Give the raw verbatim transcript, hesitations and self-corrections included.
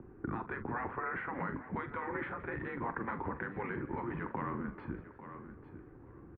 রাতে ঘোরাফেরার সময় ওই তরুণীর সাথে এই ঘটনা ঘটে বলে অভিযোগ করা হয়েছে।